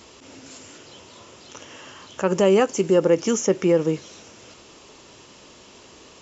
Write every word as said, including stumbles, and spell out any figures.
когда я к тебе обратился первый